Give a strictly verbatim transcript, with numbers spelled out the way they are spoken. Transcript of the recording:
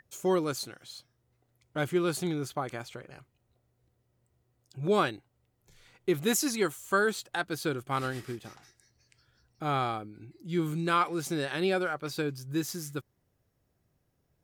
for listeners, if you're listening to this podcast right now. One, if this is your first episode of Pondering Futon, um, you've not listened to any other episodes, this is the